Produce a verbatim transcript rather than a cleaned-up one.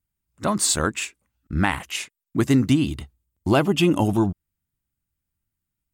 Don't search. Match with Indeed. Leveraging over